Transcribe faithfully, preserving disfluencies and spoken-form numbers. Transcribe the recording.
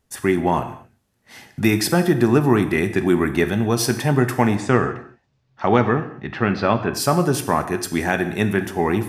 three one. The expected delivery date that we were given was September twenty-third. However, it turns out that some of the sprockets we had in inventory